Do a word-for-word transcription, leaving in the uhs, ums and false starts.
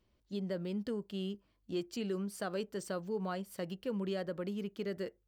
இந்த மின்தூக்கி எச்சிலும் சவைத்த சவ்வுமாய் சகிக்க முடியாதபடி இருக்கிறது.